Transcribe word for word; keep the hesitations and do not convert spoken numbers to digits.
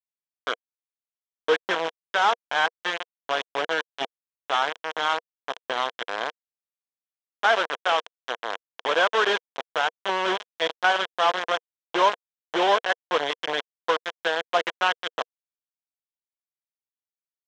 But can we stop acting like winners and dying out of down there? Tyler's a thousand percent. Whatever it is, contractually, and Tyler's probably like, your, your explanation makes perfect sense. Like, it's not just a